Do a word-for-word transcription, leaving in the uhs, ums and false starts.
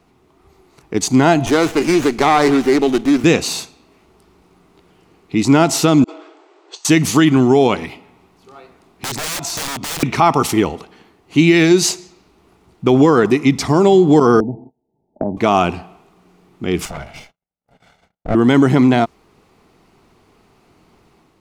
It's not just that he's a guy who's able to do this. He's not some Siegfried and Roy. That's right. He's not some David Copperfield. He is the Word, the eternal Word of God made flesh. I remember him now.